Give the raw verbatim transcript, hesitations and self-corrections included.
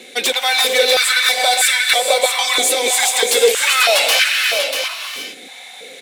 Until I leave your life in the back, sound, cover, sound system to the world.